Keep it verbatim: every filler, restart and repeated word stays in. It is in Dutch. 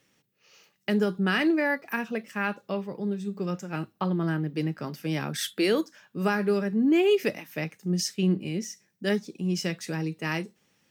En dat mijn werk eigenlijk gaat over onderzoeken wat er aan, allemaal aan de binnenkant van jou speelt. Waardoor het neveneffect misschien is dat je in je seksualiteit